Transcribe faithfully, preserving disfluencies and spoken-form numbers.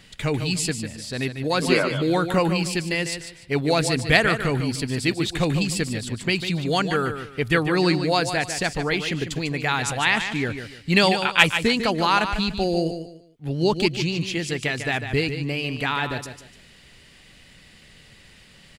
cohesiveness, and it wasn't yeah. more cohesiveness, it wasn't better cohesiveness, it was cohesiveness, which makes you wonder if there really was that separation between the guys last year. You know, I think a lot of people look at Gene Chizik as that big name guy that's